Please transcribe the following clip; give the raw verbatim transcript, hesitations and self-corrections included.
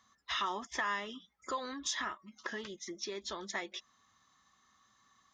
豪宅、工厂可以直接种在田